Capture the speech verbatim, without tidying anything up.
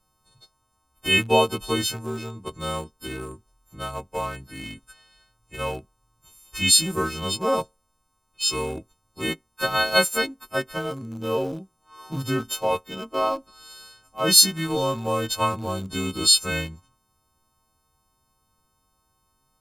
they bought the PlayStation version, but now they're now buying the, you know, P C version as well. So, we, I, I think I kind of know who they're talking about. I see people on my timeline do this thing